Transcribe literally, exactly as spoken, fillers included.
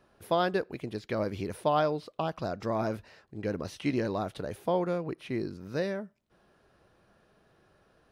find it, we can just go over here to Files, iCloud Drive. We can go to my Studio Live Today folder, which is there.